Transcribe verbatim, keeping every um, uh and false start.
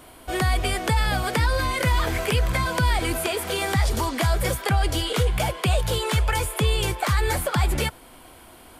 На беда в долларах, криптовалют, сельский наш бухгалтер строгий, и копейки не простит, а на свадьбе